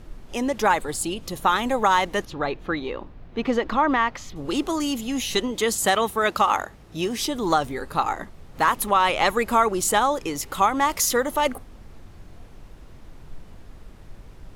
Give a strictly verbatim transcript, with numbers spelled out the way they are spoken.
in the driver's seat to find a ride that's right for you. Because at CarMax, we believe you shouldn't just settle for a car. You should love your car. That's why every car we sell is CarMax certified.